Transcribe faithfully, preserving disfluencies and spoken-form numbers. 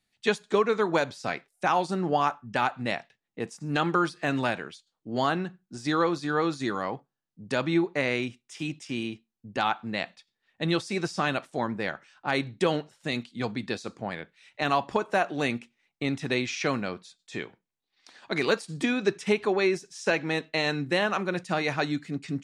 Just go to their website, thousand watt dot net. It's numbers and letters, one thousand, W A T T dot net. And you'll see the sign-up form there. I don't think you'll be disappointed. And I'll put that link in today's show notes too. Okay, let's do the takeaways segment, and then I'm going to tell you how you can contribute